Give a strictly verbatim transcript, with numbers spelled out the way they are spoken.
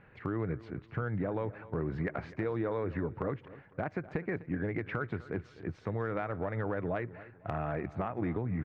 through and it's it's turned yellow, or it was a stale yellow as you approached, that's a ticket. You're going to get charged. It's, it's it's similar to that of running a red light. Uh, it's not legal. You